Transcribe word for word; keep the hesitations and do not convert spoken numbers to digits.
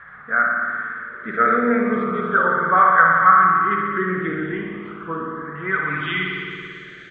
Ja, die Verlobung müssen diese Offenbarung empfangen. Ich bin geliebt von mir und sie